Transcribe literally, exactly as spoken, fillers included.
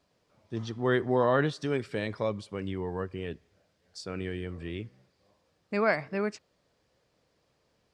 Did you were were artists doing fan clubs when you were working at Sony or U M G? They were. They were.